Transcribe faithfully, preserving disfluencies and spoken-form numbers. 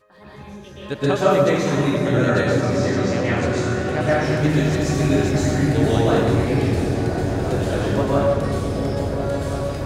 The Tubman Station